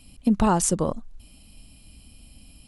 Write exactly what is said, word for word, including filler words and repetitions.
Impossible.